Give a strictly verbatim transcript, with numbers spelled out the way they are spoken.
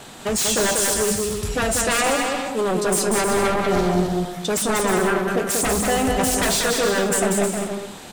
and stress hairstyle, you know, just run out and just want to learn quick something, especially if you're learning something